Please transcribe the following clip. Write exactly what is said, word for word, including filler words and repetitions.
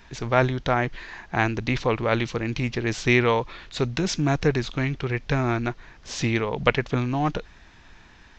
is a value type, and the default value for integer is zero. So this method is going to return zero, but it will not